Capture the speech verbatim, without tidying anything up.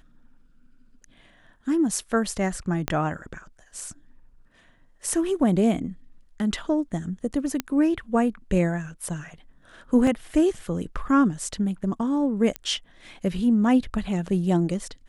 I must first ask my daughter about this. So he went in and told them that there was a great white bear outside, who had faithfully promised to make them all rich if he might but have the youngest,